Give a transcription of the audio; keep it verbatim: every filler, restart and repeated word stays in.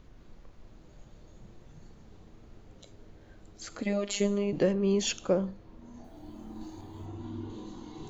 скрюченый домишко.